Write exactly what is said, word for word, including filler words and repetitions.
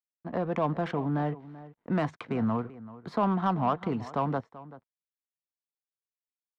över de personer, mest kvinnor, som han har tillstånd att